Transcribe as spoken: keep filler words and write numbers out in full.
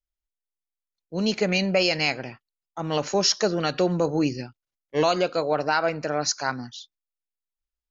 Únicament veia negre, amb la fosca d'una tomba buida, l'olla que guardava entre les cames.